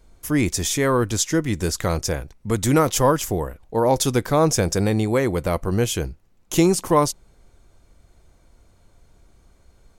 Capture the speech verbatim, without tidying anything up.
free to share or distribute this content, but do not charge for it or alter the content in any way without permission. King's Cross